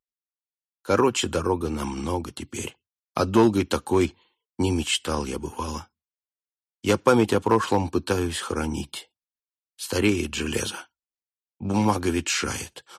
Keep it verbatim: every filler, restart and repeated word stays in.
Короче, дорога намного теперь. А долгой такой не мечтал я, бывало. Я память о прошлом пытаюсь хранить. Стареет железо. Бумага ветшает.